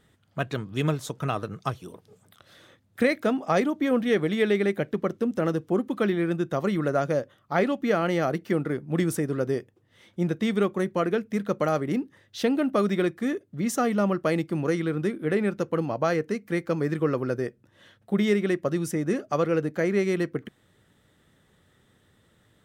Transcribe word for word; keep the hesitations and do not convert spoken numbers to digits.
மற்றும் விமல் சொக்கநாதன் ஆகியோர். கிரேக்கம் ஐரோப்பிய ஒன்றிய வெளியெல்லைகளை கட்டுப்படுத்தும் தனது பொறுப்புகளிலிருந்து தவறியுள்ளதாக ஐரோப்பிய ஆணைய அறிக்கையொன்று முடிவு செய்துள்ளது. இந்த தீவிர குறைபாடுகள் தீர்க்கப்படாவிடின் ஷெங்கன் பகுதிகளுக்கு விசா இல்லாமல் பயணிக்கும் முறையிலிருந்து இடைநிறுத்தப்படும் அபாயத்தை கிரேக்கம் எதிர்கொள்ள உள்ளது. குடியேறிகளை பதிவு செய்து அவர்களது கைரேகைகளை பெற்று